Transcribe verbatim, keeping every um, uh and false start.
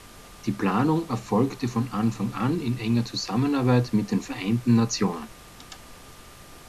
Die Planung erfolgte von Anfang an in enger Zusammenarbeit mit den Vereinten Nationen.